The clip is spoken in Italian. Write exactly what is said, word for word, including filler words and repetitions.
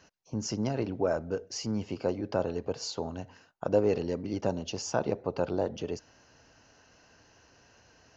Insegnare il web significa aiutare le persone ad avere le abilità necessarie a poter leggere